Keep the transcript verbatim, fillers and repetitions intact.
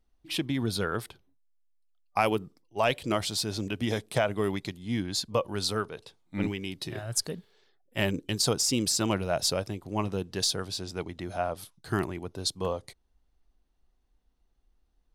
should be reserved. I would like narcissism to be a category we could use, but reserve it mm. when we need to. Yeah, that's good. And and so it seems similar to that. So I think one of the disservices that we do have currently with this book